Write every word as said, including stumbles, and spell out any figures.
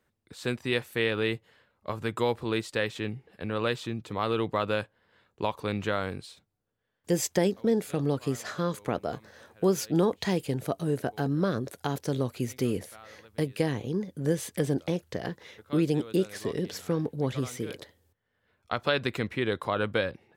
Cynthia Fairley of the Gore Police Station in relation to my little brother, Lachlan Jones. The statement from Lockie's half-brother was not taken for over a month after Lockie's death. Again, this is an actor reading excerpts from what he said. I played the computer quite a bit,